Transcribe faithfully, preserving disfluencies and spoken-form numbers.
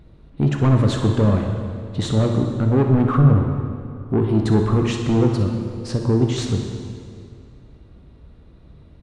Each one of us could die, just like an ordinary criminal, were he to approach the altar sacrilegiously.